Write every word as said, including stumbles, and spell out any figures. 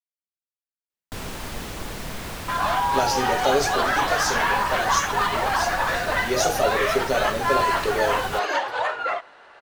Las libertades políticas se encuentran suspendidas, y eso favoreció claramente la victoria de Mubarak.